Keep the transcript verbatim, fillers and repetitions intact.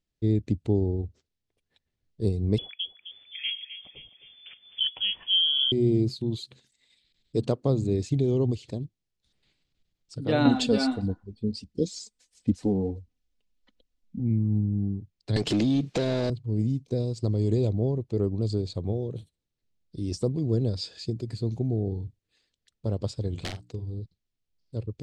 eh, tipo en México, eh, sus etapas de cine de oro mexicano. Sacaron Ya, muchas ya. como cancioncitas, tipo mm, tranquilitas, moviditas, la mayoría de amor, pero algunas de desamor. Y están muy buenas. Siento que son como para pasar el rato. De repente.